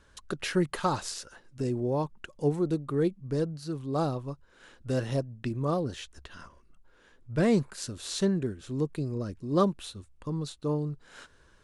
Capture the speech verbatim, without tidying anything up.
Tricas, they walked over the great beds of lava that had demolished the town. Banks of cinders looking like lumps of pumice stone